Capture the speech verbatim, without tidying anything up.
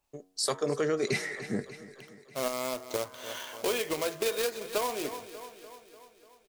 só que eu nunca joguei. Ah, tá. Ô Igor, mas beleza então, amigo.